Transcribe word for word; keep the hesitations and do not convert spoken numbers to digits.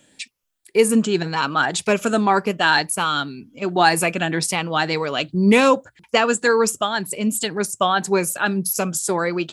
isn't even that much, but for the market that um, it was, I can understand why they were like, nope. That was their response. Instant response was, I'm, I'm sorry, we